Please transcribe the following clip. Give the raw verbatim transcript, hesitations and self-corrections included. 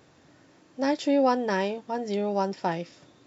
nine three one nine one zero one five